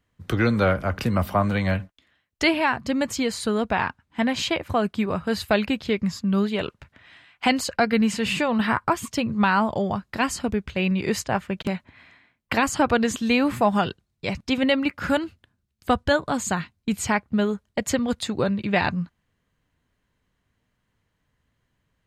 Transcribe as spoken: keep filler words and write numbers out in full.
På grund av klimatforandringer. Det her, det er Mathias Søderberg. Han er chefrådgiver hos Folkekirkens Nødhjælp. Hans organisation har også tænkt meget over græshoppeplagen i Østafrika. Græshoppernes leveforhold, ja, de vil nemlig kun forbedre sig i takt med, at temperaturen i verden